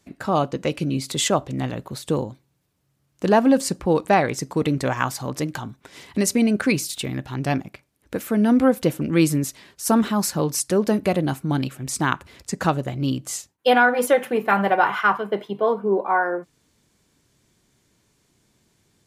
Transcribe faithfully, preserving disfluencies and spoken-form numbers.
card that they can use to shop in their local store. The level of support varies according to a household's income, and it's been increased during the pandemic. But for a number of different reasons, some households still don't get enough money from SNAP to cover their needs. In our research, we found that about half of the people who are